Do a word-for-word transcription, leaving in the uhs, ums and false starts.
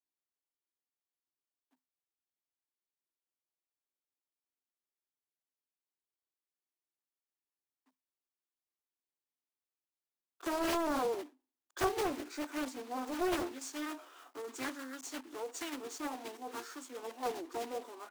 周末周末也是看情况，如果有一些嗯截止日期比较近的项目或者事情的话，我周末可能